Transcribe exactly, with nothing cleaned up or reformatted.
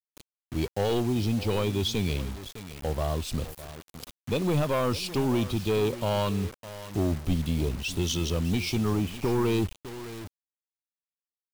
We always enjoy the singing of Al Smith. Then we have our story today on obedience. This is a missionary story